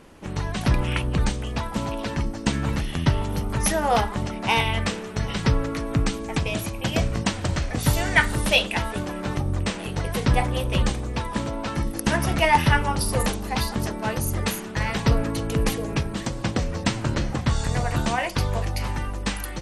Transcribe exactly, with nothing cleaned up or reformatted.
So, um, that's basically it. I'm assuming that's a thing, I think. It's definitely a thing. Once I get a hang of some questions and voices, I'm going to do some, I don't know what to call it, but